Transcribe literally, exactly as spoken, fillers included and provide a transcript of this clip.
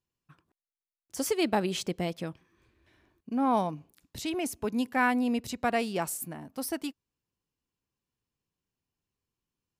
Co si vybavíš ty, Péťo? No, příjmy z podnikání mi připadají jasné. To se týká